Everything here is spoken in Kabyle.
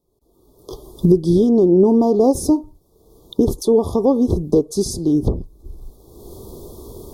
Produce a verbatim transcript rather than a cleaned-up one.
Deg yin n umalas i tettwaxḍeb i tedda d tislit.